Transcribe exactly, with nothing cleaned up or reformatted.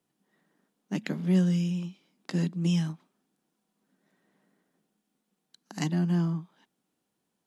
like a really good meal. I don't know.